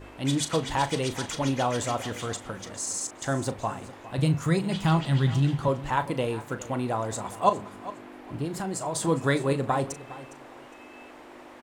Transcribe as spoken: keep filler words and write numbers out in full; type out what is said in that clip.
and use code Packaday for twenty dollars off your first purchase. Terms apply. Again, create an account and redeem code Packaday for twenty dollars off. Oh, Game Time is also a great way to buy t-